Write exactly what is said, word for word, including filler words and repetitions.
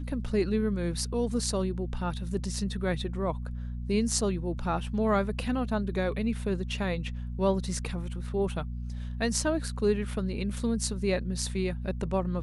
completely removes all the soluble part of the disintegrated rock. The insoluble part, moreover, cannot undergo any further change while it is covered with water, and so excluded from the influence of the atmosphere at the bottom of